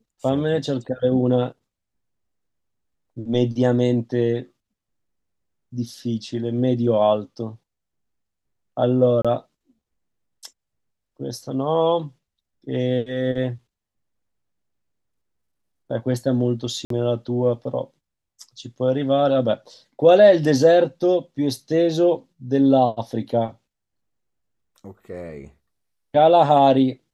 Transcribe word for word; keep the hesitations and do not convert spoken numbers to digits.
Fammene cercare una mediamente difficile, medio-alto. Allora, questa no. E... eh, questa è molto simile alla tua, però ci puoi arrivare. Vabbè. Qual è il deserto più esteso dell'Africa? Ok. Kalahari,